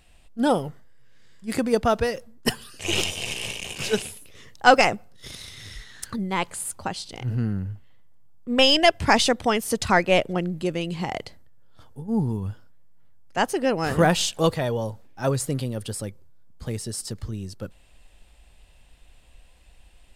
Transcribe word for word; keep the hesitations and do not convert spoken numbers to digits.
No. You could be a puppet. Just. Okay. Next question. Mm-hmm. Main pressure points to target when giving head. Ooh. That's a good one. Press- okay, well, I was thinking of just like places to please, but